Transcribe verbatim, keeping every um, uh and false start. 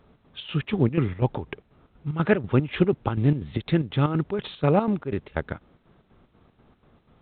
سُہ چھُ وُنہِ لۄکُٹ مگر وۅنۍ چھُنہٕ پنہٕ نٮ۪ن زِٹھٮ۪ن جان پٲٹھۍ سلام کٔرِتھ ہٮ۪کان۔